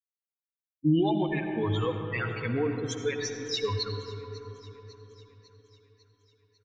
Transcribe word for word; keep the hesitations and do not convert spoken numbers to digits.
Un uomo nervoso è anche molto superstizioso.